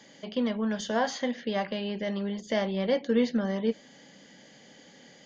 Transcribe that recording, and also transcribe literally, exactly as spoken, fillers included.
Egun osoa selfieak egiten ibiltzeari ere turismo deritziote.